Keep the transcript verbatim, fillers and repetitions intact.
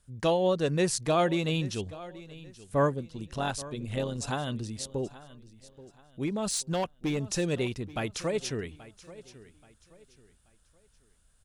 God and this guardian angel, fervently clasping Helen's hand as he spoke. We must not be intimidated by treachery.